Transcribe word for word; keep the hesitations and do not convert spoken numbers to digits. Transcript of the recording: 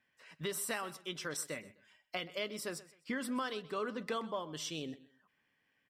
This sounds interesting. And Andy says, here's money. Go to the gumball machine.